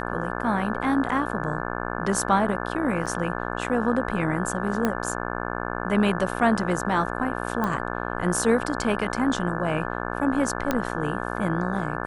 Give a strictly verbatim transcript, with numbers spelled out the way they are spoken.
really kind and affable, despite a curiously shriveled appearance of his lips. They made the front of his mouth quite flat and served to take attention away from his pitifully thin legs.